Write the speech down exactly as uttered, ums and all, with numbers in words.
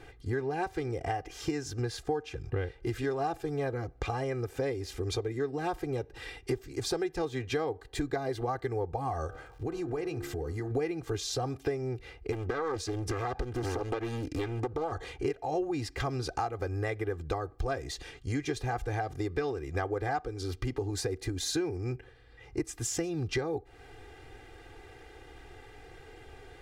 you're laughing at his misfortune. Right. If you're laughing at a pie in the face from somebody, you're laughing at, if, if somebody tells you a joke, two guys walk into a bar, what are you waiting for? You're waiting for something embarrassing to happen to somebody in the bar. It always comes out of a negative, dark place. You just have to have the ability. Now, what happens is people who say too soon, it's the same joke.